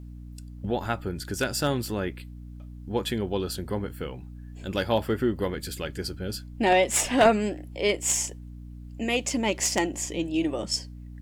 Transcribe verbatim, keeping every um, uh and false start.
what happens? Because that sounds like watching a Wallace and Gromit film, and like halfway through, Gromit just like disappears. No, it's um, it's made to make sense in universe.